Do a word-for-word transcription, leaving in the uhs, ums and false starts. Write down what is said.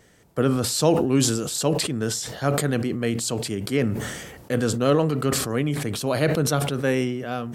But if the salt loses its saltiness, how can it be made salty again? It is no longer good for anything. So what happens after they um,